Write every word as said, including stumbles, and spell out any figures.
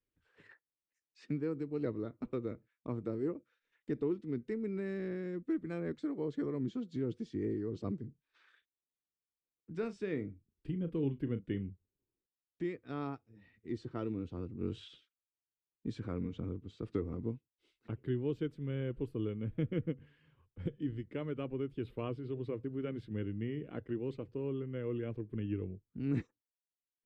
Συνδέονται πολύ απλά αυτά, αυτά τα δύο. Και το Ultimate Team είναι, πρέπει να είναι, ξέρω εγώ, σχεδόν ο μισός τζίος της ι έι or something. Just saying. Τι είναι το Ultimate Team? Τι, α, είσαι χαρούμενος άνθρωπος. Είσαι χαρούμενος άνθρωπος, αυτό έχω να πω. Ακριβώς έτσι με, πώς το λένε, ειδικά μετά από τέτοιες φάσεις όπως αυτή που ήταν η σημερινή, ακριβώς αυτό λένε όλοι οι άνθρωποι που είναι γύρω μου.